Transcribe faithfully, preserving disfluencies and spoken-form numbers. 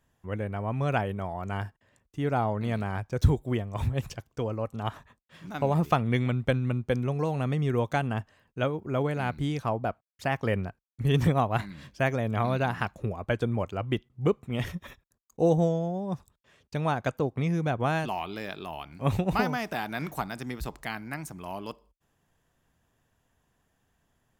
ไว้เลยนะว่าเมื่อไหร่หนอนะที่เราเนี่ยนะจะถูกเหวี่ยงออกไปจากตัวรถนะเพราะว่าฝั่งนึงมันเป็นมันเป็นโล่งๆนะไม่มีรั้วกั้นนะแล้วแล้วเวลาพี่เขาแบบแทรกเลนอ่ะพี่นึกออกป่ะแทรกเลนเขาก็จะหักหัวไปจนหมดแล้วบิดบึ๊บเงี้ยโอ้โหจังหวะกระตุกนี่คือแบบว่าหลอนเลยอ่ะหลอนไม่ไม่แต่นั้นขวัญอาจจะมีประสบการณ์นั่งสำล้อรถ